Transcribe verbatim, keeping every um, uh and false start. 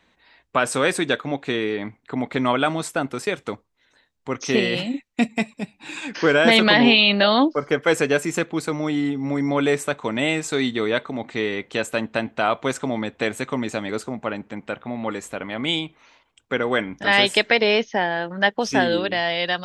Pasó eso y ya como que, como que no hablamos tanto, ¿cierto? Porque Sí, fuera de me eso, como, imagino. porque pues ella sí se puso muy, muy molesta con eso y yo ya como que, que hasta intentaba pues como meterse con mis amigos como para intentar como molestarme a mí. Pero bueno, Ay, qué entonces pereza, una sí. acosadora era.